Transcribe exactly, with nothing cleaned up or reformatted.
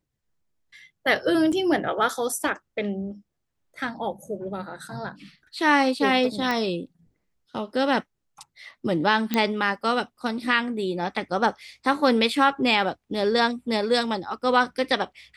แต่อึ้งที่เหมือนแบบว่าเขาสักเป็นทางออกคุกหรือเปล่าคะข้างหลังใช่ใช่ใช่ หรือตรงไหนเขาก็แบบเหมือนวางแพลนมาก็แบบค่อนข้างดีเนาะแต่ก็แบบถ้าคนไม่ชอบแนวแบบเนื้อเรื่องเนื้อเรื่องมันอ้อก็ว่าก็จะแบบ